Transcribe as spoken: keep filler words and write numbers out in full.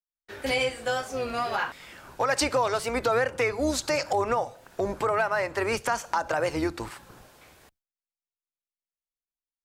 tres, dos, uno, va. Hola chicos, los invito a ver Te Guste o No, un programa de entrevistas a través de YouTube.